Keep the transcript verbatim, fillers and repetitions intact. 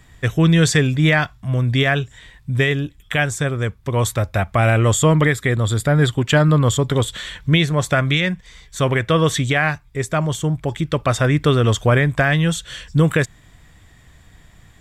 de junio es el Día Mundial del Cáncer de Próstata. Para los hombres que nos están escuchando, nosotros mismos también, sobre todo si ya estamos un poquito pasaditos de los cuarenta años, nunca